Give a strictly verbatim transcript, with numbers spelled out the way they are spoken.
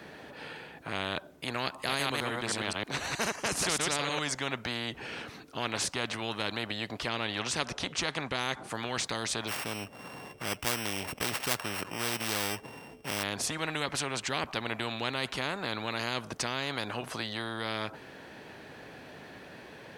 Uh, you know, I am a very busy man, so it's not always going to be on a schedule that maybe you can count on. You'll just have to keep checking back for more Star Citizen, uh, pardon me, Space Truckers Radio, and see when a new episode is dropped. I'm going to do them when I can and when I have the time, and hopefully you're uh,